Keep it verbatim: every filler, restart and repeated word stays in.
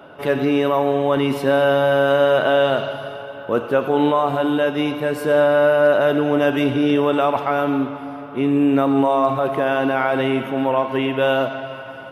كثيرا ونساء واتقوا الله الذي تساءلون به والأرحام إن الله كان عليكم رقيبا